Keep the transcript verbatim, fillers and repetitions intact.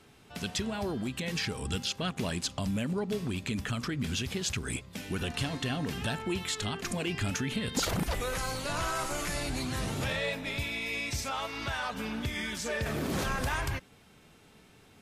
The two-hour weekend show that spotlights a memorable week in country music history with a countdown of that week's top twenty country hits. But I love a rainy night. Play me some mountain music. I like it.